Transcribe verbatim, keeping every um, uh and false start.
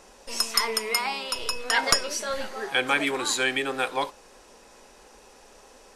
Alright. And maybe you want to zoom in on that lock.